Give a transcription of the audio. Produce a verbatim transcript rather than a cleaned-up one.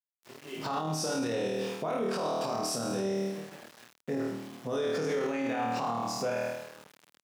Palm Sunday. Why do we call it Palm Sunday? It, well, because they were laying down palms, but